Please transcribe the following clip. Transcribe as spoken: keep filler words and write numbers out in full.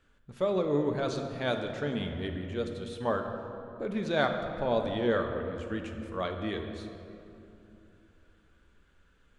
The fellow who hasn't had the training may be just as smart, but he's apt to paw the air when he's reaching for ideas.